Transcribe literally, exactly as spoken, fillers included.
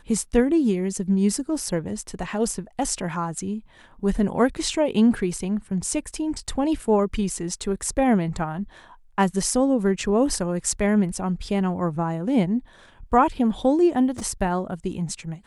His thirty years of musical service to the House of Esterházy, with an orchestra increasing from sixteen to twenty-four pieces to experiment on, as the solo virtuoso experiments on piano or violin, brought him wholly under the spell of the instrument.